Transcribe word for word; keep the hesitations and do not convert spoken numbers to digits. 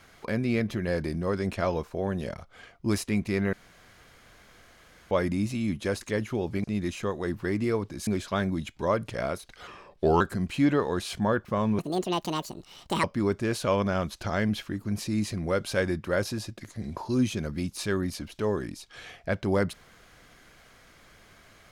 and the internet in Northern California. Listening to internet quite easy. You just schedule if you need a shortwave radio with this English language broadcast, or a computer or smartphone with an internet connection. To help you with this, I'll announce times, frequencies, and website addresses at the conclusion of each series of stories. At the website